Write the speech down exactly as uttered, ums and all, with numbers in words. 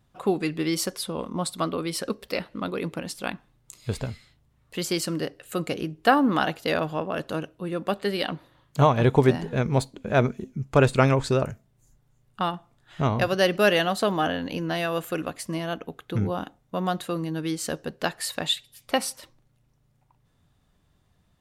covidbeviset så måste man då visa upp det när man går in på en restaurang. Just det. Precis som det funkar i Danmark där jag har varit och jobbat lite grann. Ja, är det covid äh, måste, på restauranger också där? Ja. ja, jag var där i början av sommaren innan jag var fullvaccinerad och då mm. var man tvungen att visa upp ett dagsfärskt test.